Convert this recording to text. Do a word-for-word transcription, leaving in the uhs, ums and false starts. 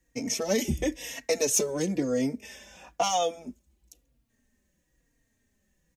right? And the surrendering. Um,